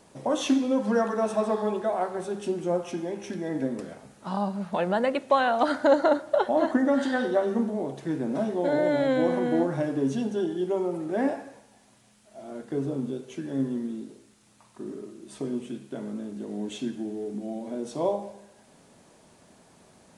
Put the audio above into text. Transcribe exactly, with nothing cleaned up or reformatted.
어, 신문을 부랴부랴 사서 보니까 아 그래서 김수환 추경이 추경된 거야. 아 얼마나 기뻐요. 어 그러니까 제가 야 이건 뭐 어떻게 되나 이거 음. 뭘, 뭘 해야 되지 이제 이러는데 아, 그래서 이제 추경님이 그 소윤 씨 때문에 이제 오시고 뭐 해서